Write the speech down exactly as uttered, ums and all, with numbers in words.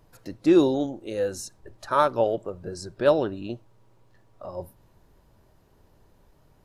to do is toggle the visibility of